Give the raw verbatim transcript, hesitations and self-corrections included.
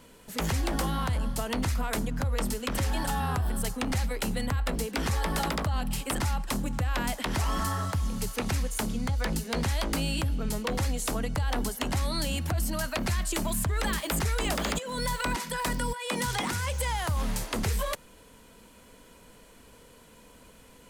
Everything you want, you bought a new car and your car is really taking off. It's like we never even happened, baby. What the fuck is up with that? And good for you, it's like you never even met me. Remember when you swore to God I was the only person who ever got you? Well, screw that and screw you. You will never have to hurt the way you know that I do.